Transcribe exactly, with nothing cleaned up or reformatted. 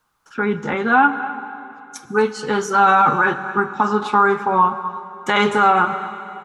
three data, which is a re repository for data